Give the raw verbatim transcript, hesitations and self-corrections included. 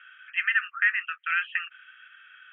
Primera mujer en doctorarse en